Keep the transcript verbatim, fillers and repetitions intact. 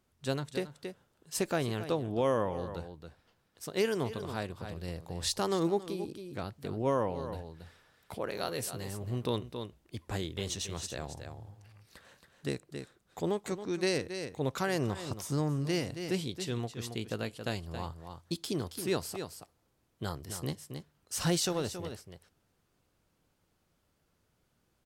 じゃなくて世界になると world、 その L の音が入ることでこう下の動きがあって world、 これがですねもう本当いっぱい練習しましたよ。でこの曲でこのカレンの発音でぜひ注目していただきたいのは息の強さなんですね。最初はですね